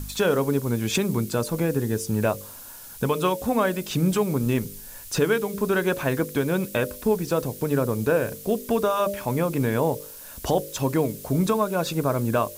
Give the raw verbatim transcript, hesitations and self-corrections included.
시청자 여러분이 보내주신 문자 소개해드리겠습니다. 네, 먼저 콩 아이디 김종무님. 재외 동포들에게 발급되는 에프 사 비자 덕분이라던데 꽃보다 병역이네요. 법 적용 공정하게 하시기 바랍니다.